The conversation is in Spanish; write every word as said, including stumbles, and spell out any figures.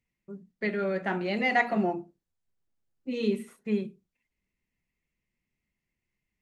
pero también era como, sí, sí.